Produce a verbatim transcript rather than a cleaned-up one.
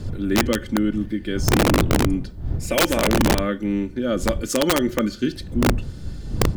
Leberknödel gegessen und Saumagen. Saumagen. Ja, Sa- Saumagen fand ich richtig gut.